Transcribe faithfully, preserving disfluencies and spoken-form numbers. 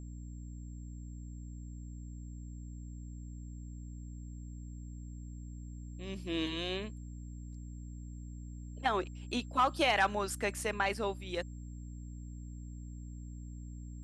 Uhum. Não, e qual que era a música que você mais ouvia?